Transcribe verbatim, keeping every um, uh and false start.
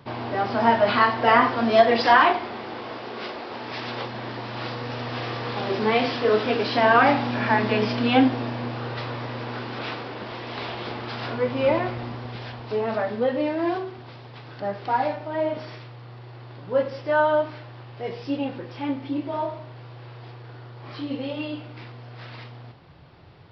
We also have a half bath on the other side. Always nice to be able to take a shower after a hard day skiing. Over here, we have our living room, our fireplace, wood stove. We have seating for ten people, T V.